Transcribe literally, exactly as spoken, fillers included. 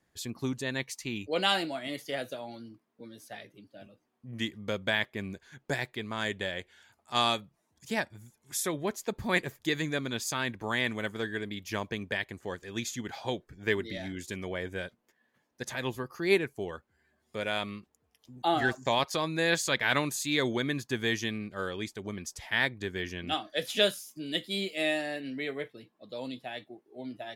This includes N X T. Well, not anymore. N X T has their own women's tag team titles. The, but back in back in my day, uh, yeah. So what's the point of giving them an assigned brand whenever they're going to be jumping back and forth? At least you would hope they would yeah. be used in the way that the titles were created for. But um, um, your thoughts on this? Like, I don't see a women's division, or at least a women's tag division. No, it's just Nikki and Rhea Ripley are the only tag women tag